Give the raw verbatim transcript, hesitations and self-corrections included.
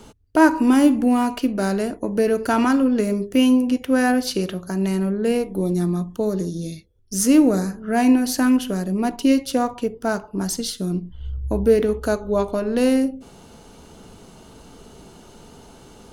Pak ma i bunga Kibale obedo kama lulim piny gitwero cito ka neno lee gunya mapol iye. Ziwa Rhino Sanctuary ma tye cok ki Pak Macison obedo ka gwoko lee